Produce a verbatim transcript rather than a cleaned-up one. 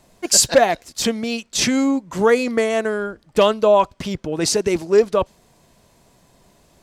expect to meet two Grey Manor Dundalk people. They said they've lived up